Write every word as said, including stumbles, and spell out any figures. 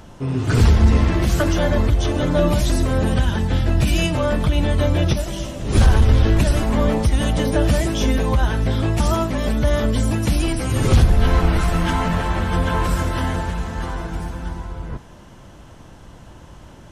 I'm trying to put you in the worst mood. I be one cleaner than your trash. I really want to just to hurt you. I all in love just to tease you.